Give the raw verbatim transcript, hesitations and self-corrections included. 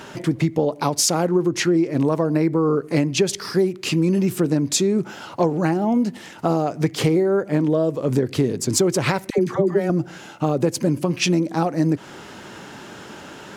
with people outside River Tree and love our neighbor and just create community for them too around uh, the care and love of their kids. And so it's a half-day program uh, that's been functioning out in the